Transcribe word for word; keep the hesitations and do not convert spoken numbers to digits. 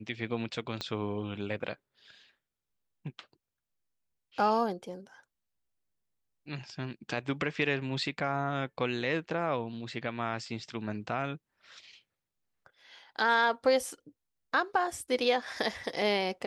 identifico mucho con sus letras. Oh, entiendo. O sea, ¿tú prefieres música con letra o música más instrumental? Ah, pues ambas diría. Eh,